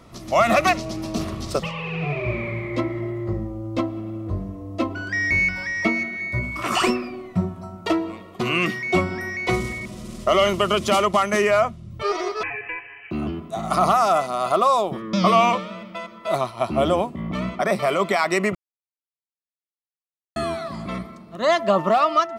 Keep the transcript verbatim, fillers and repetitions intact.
Moin, Helmet! Sir. Hello inspector चालू पांडे हाँ hello hello hello अरे हेलो के आगे भी अरे घबराओ मत